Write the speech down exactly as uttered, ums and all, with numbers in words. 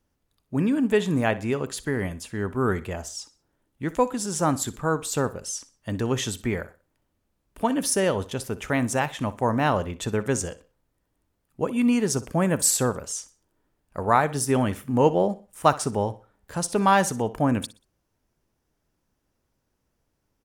When you envision the ideal experience for your brewery guests, your focus is on superb service and delicious beer. Point of sale is just a transactional formality to their visit. What you need is a point of service. Arrived is the only mobile, flexible, customizable point of